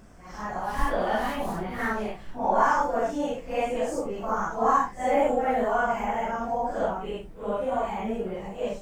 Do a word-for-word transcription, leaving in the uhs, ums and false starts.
นะคะแต่ว่าถ้าเกิดว่าให้หมอแนะนำเนี่ยหมอว่าเอาตัวที่เทสเยอะสุดดีกว่าเพราะว่าจะได้รู้ไปเลยว่าเราแพ้อะไรบ้างเพราะเกิดมาเป็นตัวที่เราแพ้เนี่ยอยู่ในแพ็กเกจ